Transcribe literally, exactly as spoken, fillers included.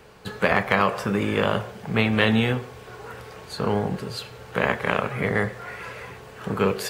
Back out to the uh, main menu. So we'll just back out here. We'll go to